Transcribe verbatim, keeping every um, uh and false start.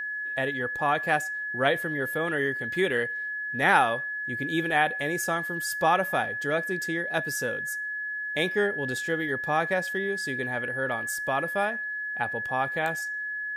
edit your podcast right from your phone or your computer. Now, you can even add any song from Spotify directly to your episodes. Anchor will distribute your podcast for you so you can have it heard on Spotify, Apple Podcasts,